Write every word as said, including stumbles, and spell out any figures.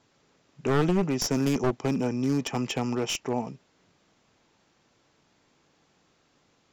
Dolly recently opened a new Cham Cham restaurant.